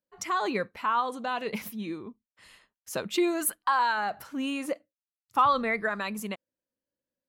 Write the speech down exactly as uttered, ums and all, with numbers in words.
Tell your pals about it if you so choose. Uh, please follow Merry Go Round Magazine